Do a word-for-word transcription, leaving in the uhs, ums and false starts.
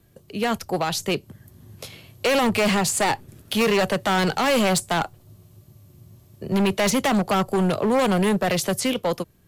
jatkuvasti. Elonkehässä kirjoitetaan aiheesta, nimittäin sitä mukaan, kun luonnonympäristöt silpoutuvat